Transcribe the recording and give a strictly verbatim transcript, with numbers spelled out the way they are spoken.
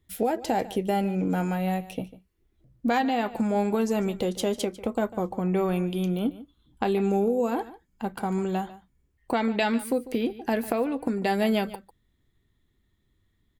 fuata akidhani ni mama yake. Baada ya kumwongoza mita chache kutoka kwa kondoo wengine, alimuua akamla. Kwa muda mfupi, alifaulu kumdanganya